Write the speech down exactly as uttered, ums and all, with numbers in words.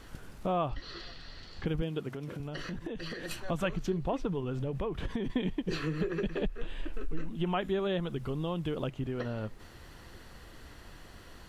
Oh, could have aimed at the gun, couldn't I? I was like, it's impossible, there's no boat. You might be able to aim at the gun though and do it like you do in a...